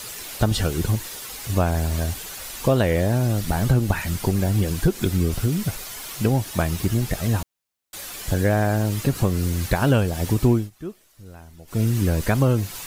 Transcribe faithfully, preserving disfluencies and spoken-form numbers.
tâm sự thôi. Và có lẽ bản thân bạn cũng đã nhận thức được nhiều thứ rồi, đúng không? Bạn chỉ muốn trải lòng. Thật ra cái phần trả lời lại của tôi trước là một cái lời cảm ơn